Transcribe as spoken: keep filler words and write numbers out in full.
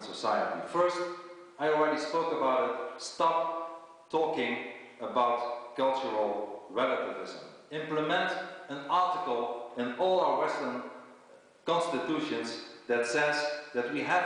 society. First, I already spoke about it, stop talking about cultural relativism. Implement an article in all our Western constitutions that says that we have